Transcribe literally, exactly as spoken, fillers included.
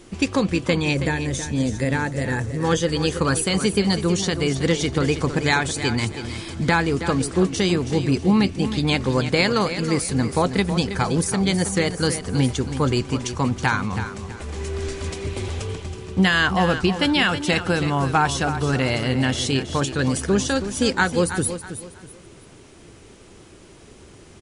Tikom pitanje današnjeg radara, može li njihova senzitivna duša da izdrži toliko prljavštine? Da li u tom slučaju gubi umetnik i njegovo delo ili su nam potrebni kao usamljena svetlost među političkom tamom? Na ova pitanja očekujemo vaše odgovore, naši poštovani slušalci, a gostu